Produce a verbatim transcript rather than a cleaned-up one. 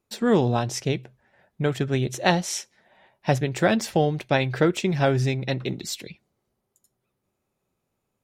This rural landscape, notably its S, has been transformed by encroaching housing and industry.